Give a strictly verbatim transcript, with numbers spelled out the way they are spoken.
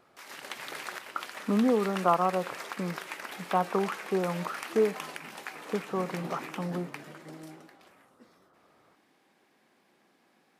Миний өрөөнд ороорой гэсэн за дүүрсээ өнгөрсөө тэс өөр юм болсонгүй.